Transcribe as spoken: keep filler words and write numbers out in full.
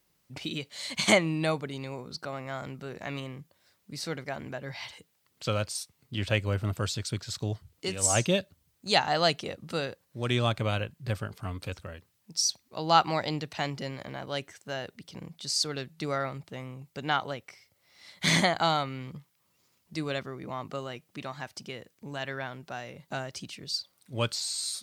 be, and nobody knew what was going on. But, I mean, we sort of gotten better at it. So that's your takeaway from the first six weeks of school? Do it's, you like it? Yeah, I like it, but... What do you like about it different from fifth grade? It's a lot more independent, and I like that we can just sort of do our own thing, but not, like, um, do whatever we want, but, like, we don't have to get led around by uh, teachers. What's